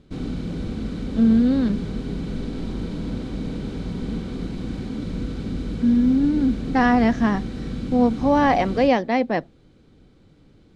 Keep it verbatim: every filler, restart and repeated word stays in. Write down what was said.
อืมอืมได้เลยค่ะโอ้เพราะว่าแอมก็อยากได้แบบ